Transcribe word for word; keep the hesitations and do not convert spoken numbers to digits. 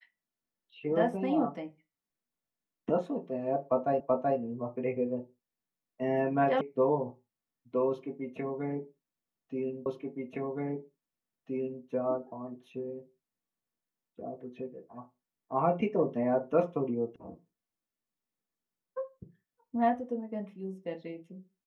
छह दस होते हैं नहीं या होते? दस होते हैं यार, पता ही पता ही नहीं बकरे के दिन। अ, चल। मैजिक दो, दो उसके पीछे हो गए, तीन उसके पीछे हो गए, तीन चार पाँच छः, चार तो छः, हाँ आठ ही तो होते हैं यार, दस थोड़ी होते हैं। मैं तो तुम्हें कंफ्यूज कर रही थी।